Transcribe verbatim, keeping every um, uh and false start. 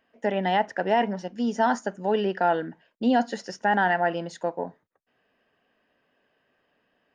Rektorina jätkab järgmised viis aastat Volli Kalm, nii otsustas tänane valimiskogu.